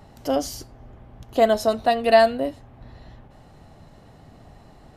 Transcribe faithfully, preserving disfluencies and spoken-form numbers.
que no son tan grandes.